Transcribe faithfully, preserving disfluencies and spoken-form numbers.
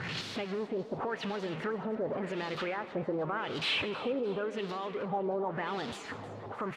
Magnesium supports more than three hundred enzymatic reactions in your body, including those involved in hormonal balance. From